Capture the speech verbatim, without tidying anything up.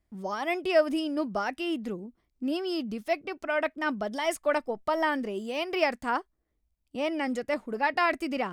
Warranty ಅವಧಿ ಇನ್ನೂ ಬಾಕಿ ಇದ್ರೂ ನೀವ್ ಈ ಡಿಫೆಕ್ಟಿವ್ ಪ್ರಾಡಕ್ಟ್‌ನ ಬದ್ಲಾಯಿಸ್ಕೊಡಕ್ ಒಪ್ಪಲ್ಲ ಅಂದ್ರೆ ಏನ್ರಿ ಅರ್ಥ?! ಏನ್ ನನ್ಜೊತೆ ಹುಡ್ಗಾಟ ಆಡ್ತಿದೀರ?!